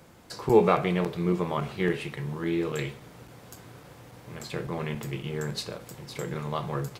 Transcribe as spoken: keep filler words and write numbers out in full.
What's cool about being able to move them on here is you can really, when I start going into the ear and stuff, I can start doing a lot more